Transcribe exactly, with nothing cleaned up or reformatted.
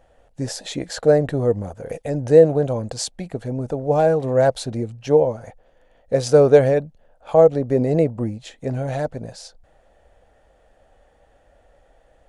This she exclaimed to her mother, and then went on to speak of him with a wild rhapsody of joy, as though there had hardly been any breach in her happiness.